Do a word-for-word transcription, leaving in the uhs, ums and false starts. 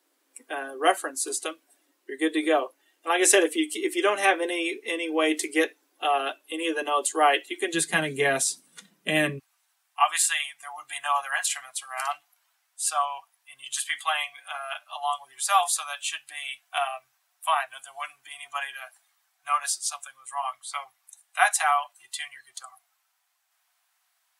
uh, reference system, you're good to go. And like I said, if you if you don't have any any way to get uh, any of the notes right, you can just kind of guess. And obviously, there would be no other instruments around, so and you'd just be playing uh, along with yourself. So that should be um, fine. There wouldn't be anybody to notice that something was wrong. So that's how you tune your guitar.